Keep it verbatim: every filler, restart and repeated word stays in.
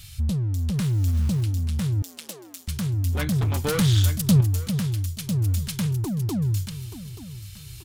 Length of my voice.